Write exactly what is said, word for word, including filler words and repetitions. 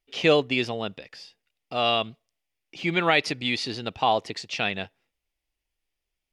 killed these Olympics. Um, human rights abuses in the politics of China.